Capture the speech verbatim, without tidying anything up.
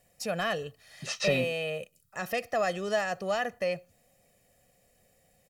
sí. eh, afecta o ayuda a tu arte.